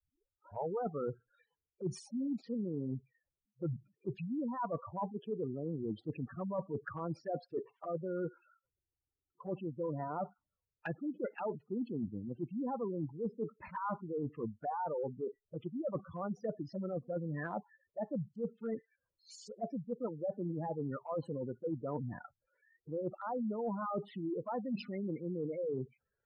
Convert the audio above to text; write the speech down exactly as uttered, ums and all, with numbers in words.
However, it seems to me that if you have a complicated language that can come up with concepts that other cultures don't have, I think you're outthinking them. Like if you have a linguistic pathway for battle, that, like if you have a concept that someone else doesn't have, that's a different that's a different weapon you have in your arsenal that they don't have. You know, if I know how to, if I've been trained in M M A